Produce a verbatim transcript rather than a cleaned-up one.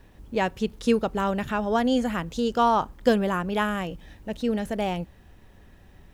อย่าผิดคิวกับเรานะคะเพราะว่านี่สถานที่ก็เกินเวลาไม่ได้และคิวนักแสดง